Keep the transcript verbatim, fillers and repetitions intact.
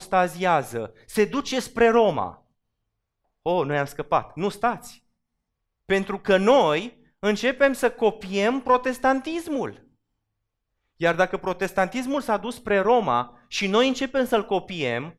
apostaziază, se duce spre Roma. Oh, noi am scăpat. Nu, stați! Pentru că noi începem să copiem protestantismul. Iar dacă protestantismul s-a dus spre Roma și noi începem să-l copiem,